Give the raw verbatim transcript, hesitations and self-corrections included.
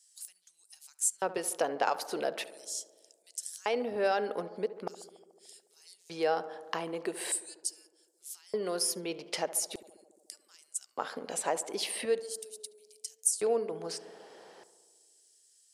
Wenn du Erwachsener bist, dann darfst du natürlich mit reinhören und mitmachen, weil wir eine geführte Walnuss-Meditation gemeinsam machen. Das heißt, ich führe dich durch die Meditation, du musst